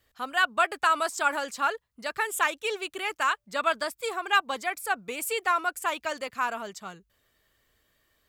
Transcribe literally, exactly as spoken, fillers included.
हमरा बड्ड तामस चढ़ल छल जखन साइकिल विक्रेता जबरदस्ती हमरा बजटसँ बेसी दामक साइकिल देखा रहल छल।